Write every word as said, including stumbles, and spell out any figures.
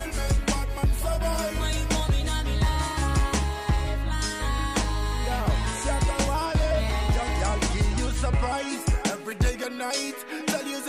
Surprise every day and night. Tell you